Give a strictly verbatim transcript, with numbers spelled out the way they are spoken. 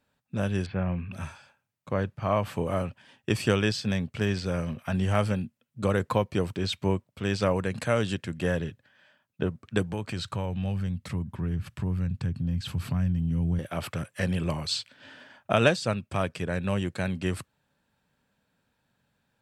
That is um quite powerful. Uh, if you're listening, please, uh, and you haven't got a copy of this book, please, I would encourage you to get it. The the book is called Moving Through Grief, Proven Techniques for Finding Your Way After Any Loss. Uh, let's unpack it. I know you can't give